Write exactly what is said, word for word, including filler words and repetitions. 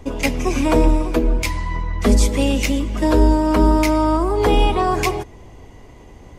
तक है तुझ पे ही तो